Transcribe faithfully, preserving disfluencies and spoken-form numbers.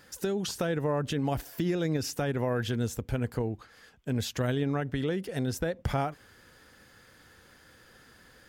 Still State of Origin. My feeling is State of Origin is the pinnacle in Australian Rugby League. And is that part...